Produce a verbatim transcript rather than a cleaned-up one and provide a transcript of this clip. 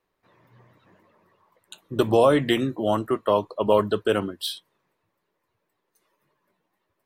The boy didn't want to talk about the pyramids.